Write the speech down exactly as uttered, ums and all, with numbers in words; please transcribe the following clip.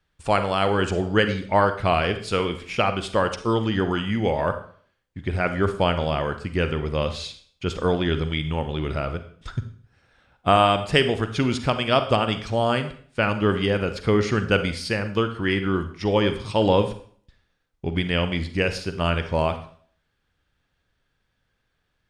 Final hour is already archived, so if Shabbos starts earlier where you are, you could have your final hour together with us, just earlier than we normally would have it. um, table for two is coming up. Donnie Klein, founder of Yeah, That's Kosher, and Debbie Sandler, creator of Joy of Chalav, will be Naomi's guests at nine o'clock.